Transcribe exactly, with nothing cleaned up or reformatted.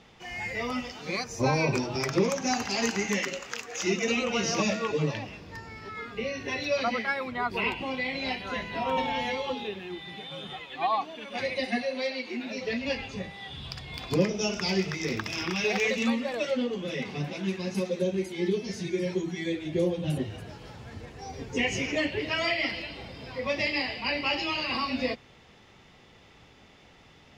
जोरदार ताली दी जाए सिगरेट की शॉप बोलो डील करियो अब काय उन्या लाखो लेनी है करोड़ एवो लेने हां अरे के खलील भाई ની જિંદગી જન્નત છે जोरदार ताली दी जाए हमारे रेडी નું કરોડો ભાઈ તમે પાછા બધાને કહેજો કે સિગરેટ પીવે ની કેવો બધાને જે સિગરેટ પીતા હોય ને એ બધાને મારી બાજુવાળા નામ છે